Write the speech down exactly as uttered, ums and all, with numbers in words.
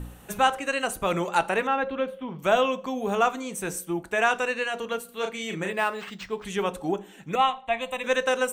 Zpátky tady na spawnu a tady máme tuhle tu velkou hlavní cestu, která tady jde na tuhle takový mini náměstíčko křižovatku. No a takhle tady vede tahle